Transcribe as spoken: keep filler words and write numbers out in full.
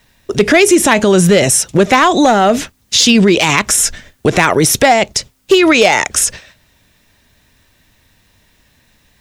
The crazy cycle is this. Without love, she reacts. Without respect, he reacts.